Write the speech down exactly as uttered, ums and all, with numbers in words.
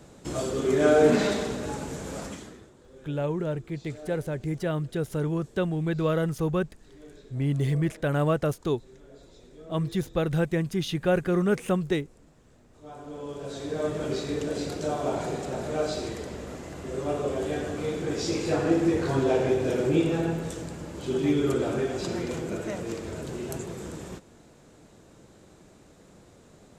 Cloud आर्किटेक्चरसाठीच्या आमच्या सर्वोत्तम उमेदवारांसोबत मी नेहमीच तणावात असतो. आमची स्पर्धा त्यांची शिकार करूनच संपते.